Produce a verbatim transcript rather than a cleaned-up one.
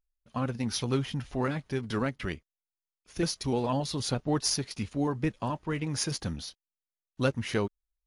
Auditing solution for Active Directory. This tool also supports sixty-four bit operating systems. Let me show